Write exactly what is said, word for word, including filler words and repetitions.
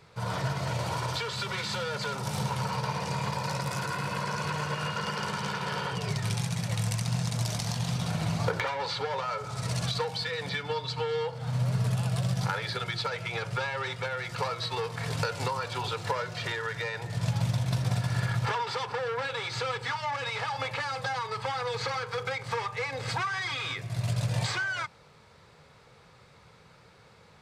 Just to be certain. The Carl Swallow stops the engine once more, and he's going to be taking a very, very close look at Nigel's approach here again. Thumbs up already, so if you're ready, help me count down the final sign for Bigfoot in three, two,